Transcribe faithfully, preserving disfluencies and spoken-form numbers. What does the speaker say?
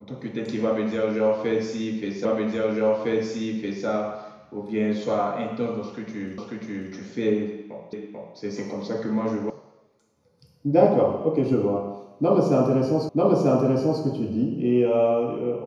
en tant que tel qui va me dire genre fais ci, fais ça, va me dire genre fais ci, fais ça, ou bien sois intense dans ce que tu, dans ce que tu, tu fais. Bon, bon, c'est comme ça que moi je vois. D'accord, ok, je vois. Non mais c'est intéressant, non, mais c'est intéressant ce que tu dis. Et euh,